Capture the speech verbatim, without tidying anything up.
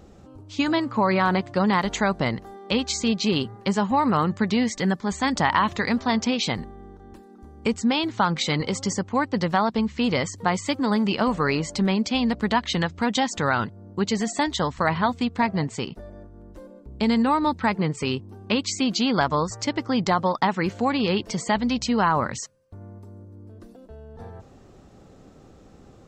Human chorionic gonadotropin, H C G, is a hormone produced in the placenta after implantation. Its main function is to support the developing fetus by signaling the ovaries to maintain the production of progesterone, which is essential for a healthy pregnancy. In a normal pregnancy, H C G levels typically double every forty-eight to seventy-two hours.